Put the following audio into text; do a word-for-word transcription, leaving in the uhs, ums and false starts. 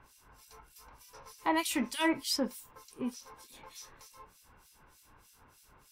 An extra dose of...